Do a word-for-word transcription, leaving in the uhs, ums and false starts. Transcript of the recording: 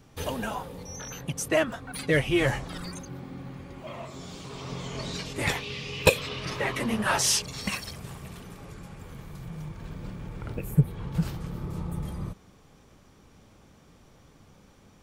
Oh no, it's them. They're here. They're beckoning us.